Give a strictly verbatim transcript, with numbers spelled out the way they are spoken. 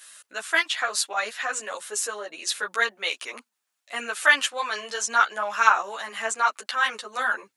The French housewife has no facilities for bread making, and the French woman does not know how and has not the time to learn.